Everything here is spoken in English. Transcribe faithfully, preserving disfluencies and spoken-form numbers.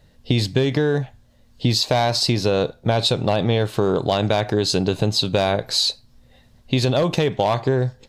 He's bigger, he's fast, he's a matchup nightmare for linebackers and defensive backs. He's an okay blocker,